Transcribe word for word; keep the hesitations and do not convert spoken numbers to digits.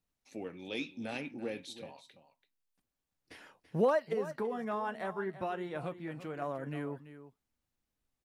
for Late Night Reds Talk. What is going on, everybody? I hope you enjoyed all our new